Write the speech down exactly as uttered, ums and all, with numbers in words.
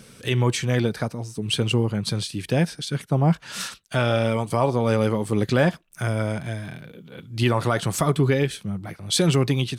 emotionele, het gaat altijd om sensoren en sensitiviteit, zeg ik dan maar. Uh, want we hadden het al heel even over Leclerc, uh, uh, die dan gelijk zo'n fout toegeeft. Maar het blijkt dan een sensor dingetje